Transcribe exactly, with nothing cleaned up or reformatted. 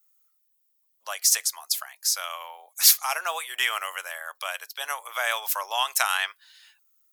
like six months, Frank. So I don't know what you're doing over there, but it's been available for a long time.